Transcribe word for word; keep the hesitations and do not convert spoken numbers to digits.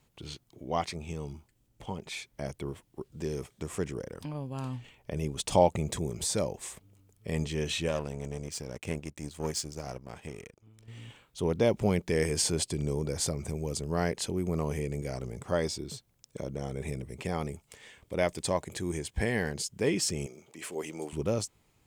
just watching him punch at the, the the refrigerator. Oh, wow. And he was talking to himself and just yelling. And then he said, I can't get these voices out of my head. Mm-hmm. So at that point there, his sister knew that something wasn't right. So we went on ahead and got him in crisis uh, down in Hennepin County. But after talking to his parents, they seen, before he moved with us,